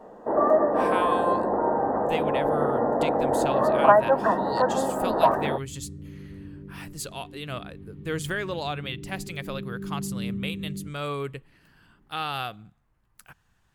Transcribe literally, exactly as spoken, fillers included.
how they would ever dig themselves out of that hole. It just felt like there was just this, you know, there was very little automated testing. I felt like we were constantly in maintenance mode. Um,